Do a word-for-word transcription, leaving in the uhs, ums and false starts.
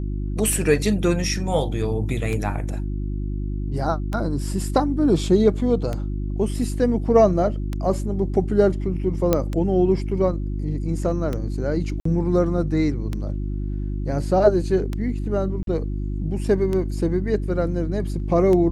Bu sürecin dönüşümü oluyor o bireylerde. Yani sistem böyle şey yapıyor da o sistemi kuranlar aslında bu popüler kültür falan onu oluşturan insanlar mesela hiç umurlarına değil bunlar. Yani sadece büyük ihtimal burada bu sebebe sebebiyet verenlerin hepsi para uğruna